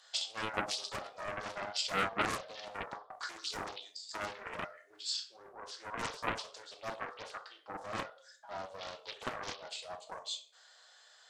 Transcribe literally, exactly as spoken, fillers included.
neighbors that are really nice job of getting a crews that we can find your way. We just, we're, we're feeling really fortunate. There's a number of different people that have uh, done a really nice job for us.